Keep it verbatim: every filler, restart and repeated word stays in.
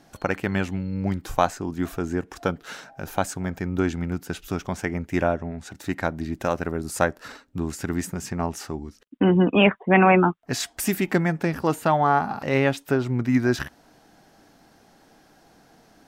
Reparei que é mesmo muito fácil de o fazer, portanto, facilmente em dois minutos as pessoas conseguem tirar um certificado digital através do site do Serviço Nacional de Saúde. Uhum, e receber no e-mail. Especificamente em relação a, a estas medidas